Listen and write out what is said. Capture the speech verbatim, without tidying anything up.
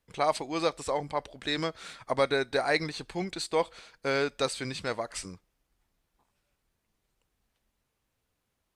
Klar verursacht das auch ein paar Probleme, aber der, der eigentliche Punkt ist doch, äh, dass wir nicht mehr wachsen.